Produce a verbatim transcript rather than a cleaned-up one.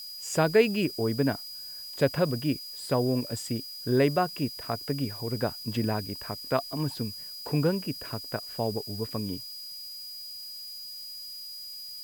ꯁꯥꯒꯩꯒꯤ ꯑꯣꯏꯕꯅ ꯆꯠꯊꯕꯒꯤ ꯁꯛꯑꯣꯡ ꯑꯁꯤ ꯂꯩꯕꯥꯛꯀꯤ ꯊꯥꯛꯇꯒꯤ ꯍꯧꯔꯒ ꯖꯤꯂꯥꯒꯤ ꯊꯥꯛꯇ ꯑꯃꯁꯨꯡ ꯈꯨꯡꯒꯪꯒꯤ ꯊꯥꯛꯇ ꯐꯥꯎꯕ ꯎꯕ ꯐꯪꯏ꯫